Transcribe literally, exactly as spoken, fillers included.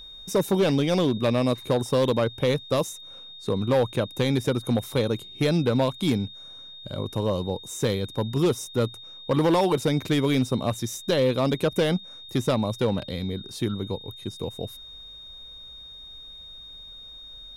Så förändringar nu, bland annat Carl Söderberg petas. Som lagkapten istället kommer Fredrik Händemark in och tar över C ett på bröstet. Oliver Lauritsen kliver in som assisterande kapten tillsammans då med Emil Sylvegård och Kristoffer